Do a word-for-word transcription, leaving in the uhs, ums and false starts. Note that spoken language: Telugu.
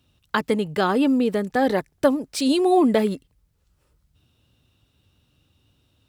అతని గాయం మీదంతా రక్తం, చీమూ ఉండాయి.